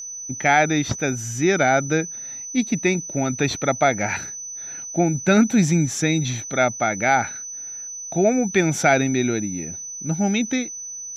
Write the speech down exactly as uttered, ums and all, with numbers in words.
cara está zerada e que tem contas para pagar. Com tantos incêndios para apagar, como pensar em melhoria? Normalmente